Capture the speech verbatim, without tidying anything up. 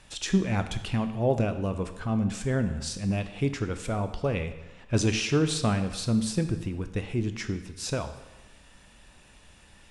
is too apt to count all that love of common fairness and that hatred of foul play as a sure sign of some sympathy with the hated truth itself.